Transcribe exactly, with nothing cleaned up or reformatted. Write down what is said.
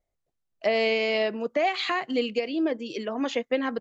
آآ متاحة للجريمة دي، اللي هم شايفينها